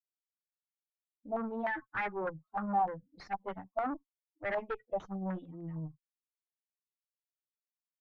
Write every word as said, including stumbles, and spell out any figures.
Mumia agur jamal esaterako, oraindik presa muinean dago.